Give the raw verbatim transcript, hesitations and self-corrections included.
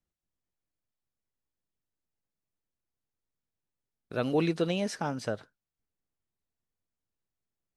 रंगोली तो नहीं है इसका आंसर?